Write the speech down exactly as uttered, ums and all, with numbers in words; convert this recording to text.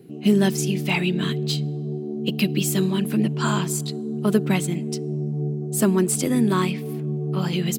who loves you very much. It could be someone from the past or the present, someone still in life or who has